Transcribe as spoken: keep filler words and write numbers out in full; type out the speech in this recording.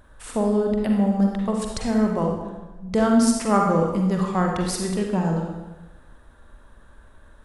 followed a moment of terrible, dumb struggle in the heart of Svidrigaïlov.